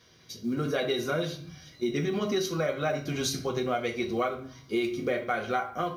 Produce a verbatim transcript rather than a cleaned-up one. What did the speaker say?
Mélodie des anges. Et depuis monter sur live là, il toujours supporté nous avec étoile et qui bat page là.